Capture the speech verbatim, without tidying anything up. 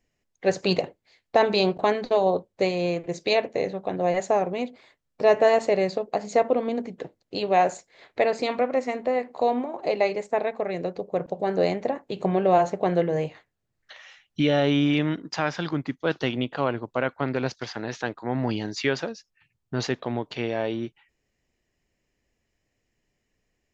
Respira. También cuando te despiertes o cuando vayas a dormir, trata de hacer eso, así sea por un minutito, y vas, pero siempre presente de cómo el aire está recorriendo tu cuerpo cuando entra y cómo lo hace cuando lo deja. ¿Y ahí, mm, sabes algún tipo de técnica o algo para cuando las personas están como muy ansiosas? No sé, como que hay